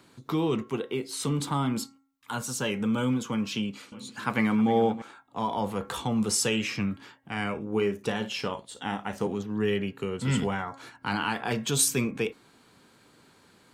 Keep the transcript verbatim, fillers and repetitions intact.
good, but it's sometimes, as I say, the moments when she's having a more of a conversation uh, with Deadshot, uh, I thought was really good mm. as well. And I, I just think that